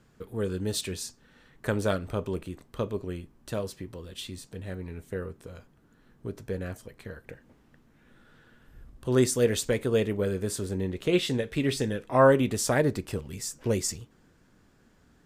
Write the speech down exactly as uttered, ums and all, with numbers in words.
where the mistress comes out and publicly publicly tells people that she's been having an affair with the with the Ben Affleck character. Police later speculated whether this was an indication that Peterson had already decided to kill Lacey.